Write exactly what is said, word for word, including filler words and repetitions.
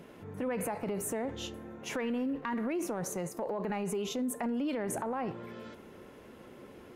through executive search, training, and resources for organizations and leaders alike.